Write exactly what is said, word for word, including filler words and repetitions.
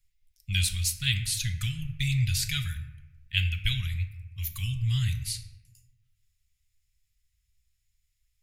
This was thanks to gold being discovered and the building of gold mines.